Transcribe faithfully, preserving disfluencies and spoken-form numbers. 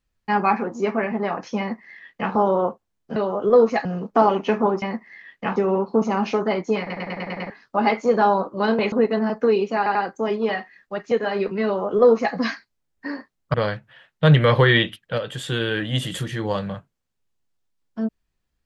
玩手机或者是聊天，然后就漏下，嗯，到了之后间，然后就互相说再见。我还记得我们每次会跟他对一下作业，我记得有没有漏下的。对，那你们会呃，就是一起出去玩吗？